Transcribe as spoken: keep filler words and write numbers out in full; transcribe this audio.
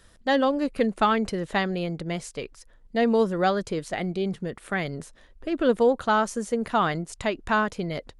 No longer confined to the family and domestics, no more the relatives and intimate friends, people of all classes and kinds take part in it.